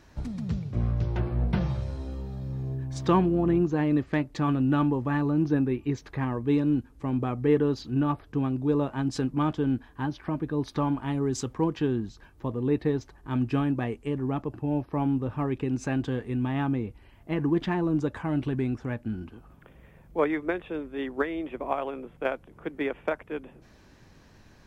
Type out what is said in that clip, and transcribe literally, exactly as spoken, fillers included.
Storm warnings are in effect on a number of islands in the East Caribbean, from Barbados north to Anguilla and Saint Martin, as Tropical Storm Iris approaches. For the latest, I'm joined by Ed Rappaport from the Hurricane Center in Miami. Ed, which islands are currently being threatened? Well, you've mentioned the range of islands that could be affected